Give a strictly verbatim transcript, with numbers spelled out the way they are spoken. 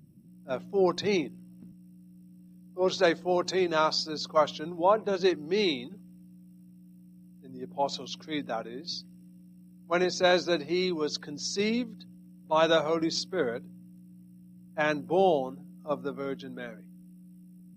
uh, fourteen. Lord's Day fourteen asks this question: what does it mean, in the Apostles' Creed that is, when it says that he was conceived by the Holy Spirit and born of the Virgin Mary?